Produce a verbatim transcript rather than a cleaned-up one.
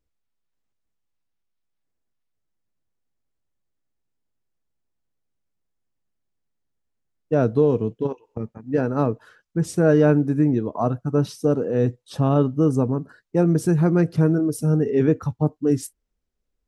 Ya doğru, doğru kankam. Yani abi mesela yani dediğin gibi arkadaşlar e, çağırdığı zaman yani mesela hemen kendini mesela hani eve kapatma